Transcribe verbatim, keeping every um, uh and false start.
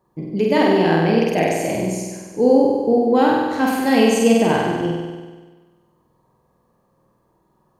li dan jagħmel iktar sens u huwa ħafna iżjed għaqli.